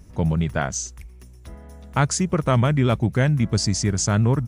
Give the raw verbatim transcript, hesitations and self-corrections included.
komunitas. Aksi pertama dilakukan di pesisir Sanur,